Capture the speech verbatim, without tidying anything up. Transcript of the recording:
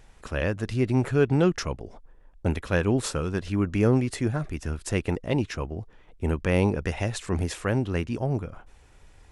declared that he had incurred no trouble, and declared also that he would be only too happy to have taken any trouble in obeying a behest from his friend Lady Ongar.